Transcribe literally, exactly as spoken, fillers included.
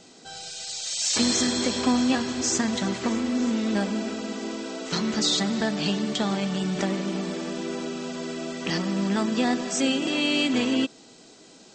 消失的光陰散在風裏，彷彿想不起再面對流浪日子你。